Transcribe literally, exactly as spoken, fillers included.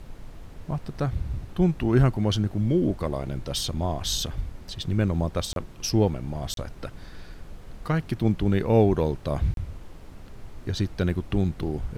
Tätä tuntuu ihan kuin mä olisin niin kuin muukalainen tässä maassa. Siis nimenomaan tässä Suomen maassa, että kaikki tuntuu niin oudolta ja sitten niin kuin tuntuu,